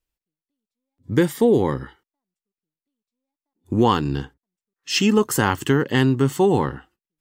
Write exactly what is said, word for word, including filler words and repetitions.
Before. one. She looks after and before.